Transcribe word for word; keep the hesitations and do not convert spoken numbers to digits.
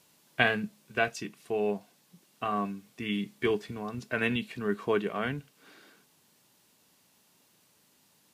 And that's it for um, the built-in ones. And then you can record your own.